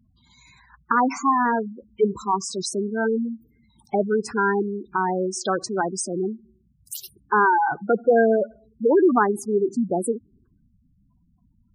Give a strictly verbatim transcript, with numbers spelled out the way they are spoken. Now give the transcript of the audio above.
I have imposter syndrome every time I start to write a sermon. Uh, but the Lord reminds me that He doesn't